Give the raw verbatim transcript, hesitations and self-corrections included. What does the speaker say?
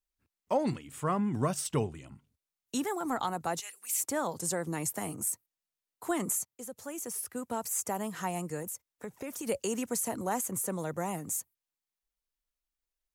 Only from Rust-Oleum. Even when we're on a budget, we still deserve nice things. Quince is a place to scoop up stunning high-end goods for fifty to eighty percent less than similar brands.